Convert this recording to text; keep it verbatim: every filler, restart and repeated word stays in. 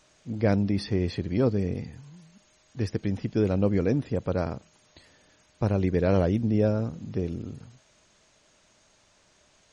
Gandhi se sirvió de, de este principio de la no violencia para, para liberar a la India del,